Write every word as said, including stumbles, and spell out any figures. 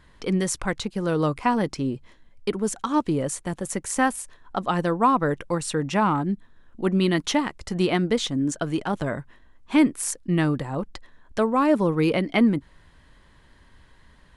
In this particular locality, it was obvious that the success of either Robert or Sir John would mean a check to the ambitions of the other, hence, no doubt, the rivalry and enmity.